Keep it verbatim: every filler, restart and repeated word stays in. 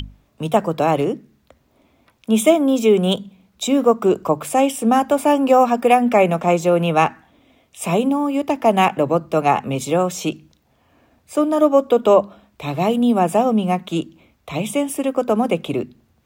見たことある？ にせんにじゅうに 中国国際スマート産業博覧会の会場には、才能豊かなロボットが目白押し。そんなロボットと互いに技を磨き、対戦することもできる。